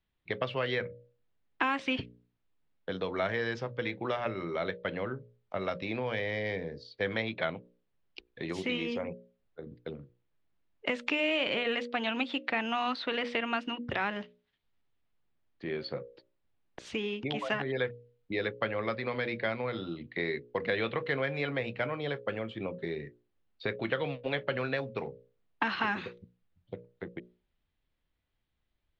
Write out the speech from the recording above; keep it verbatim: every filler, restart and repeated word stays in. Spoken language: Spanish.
¿Qué pasó ayer? Ah, sí. El doblaje de esas películas al, al español, al latino, es, es mexicano. Ellos utilizan Sí. el, el- Es que el español mexicano suele ser más neutral. Sí, exacto. Sí, Y bueno, quizá. y el, y el español latinoamericano, el que, porque hay otros que no es ni el mexicano ni el español, sino que se escucha como un español neutro. Se escucha, Ajá. se- se escucha